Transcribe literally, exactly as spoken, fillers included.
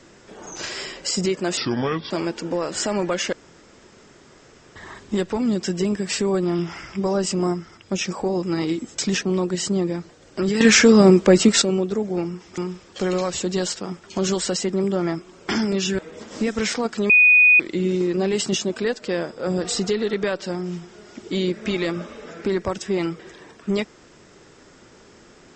сидеть на всем. Там это была самая большая. Я помню этот день как сегодня. Была зима, очень холодно и слишком много снега. Я решила пойти к своему другу. Провела все детство. Он жил в соседнем доме. И живет. Я пришла к нему, и на лестничной клетке э, сидели ребята и пили, пили портвейн. Мне